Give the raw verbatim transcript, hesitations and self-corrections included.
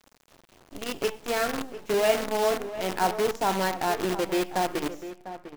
Lee Ek Tieng, Joan Hon and Abdul Samad are in the database.